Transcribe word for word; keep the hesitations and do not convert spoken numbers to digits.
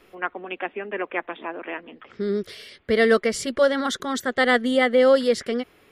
una comunicación de lo que ha pasado realmente. Pero lo que sí podemos constatar a día de hoy es que en